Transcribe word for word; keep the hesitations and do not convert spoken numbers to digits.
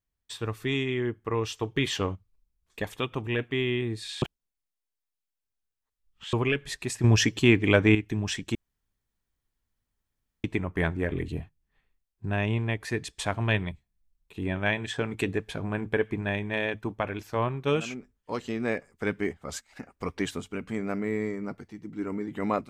στροφή προς το πίσω. Και αυτό το βλέπεις, το βλέπεις και στη μουσική, δηλαδή τη μουσική την οποία διάλεγε. Να είναι, ξέρεις, ψαγμένη. Και για να είναι σώνη και ψαγμένη πρέπει να είναι του παρελθόντος. Μην, όχι, είναι, πρέπει, βασικά, πρωτίστως πρέπει να μην απαιτεί την πληρωμή δικαιωμάτων.